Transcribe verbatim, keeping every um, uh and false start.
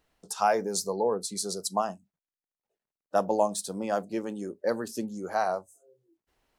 The tithe is the Lord's. He says, it's mine. That belongs to me. I've given you everything you have.